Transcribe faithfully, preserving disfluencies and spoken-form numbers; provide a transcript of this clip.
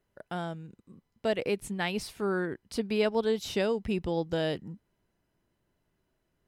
Um, but it's nice for to be able to show people that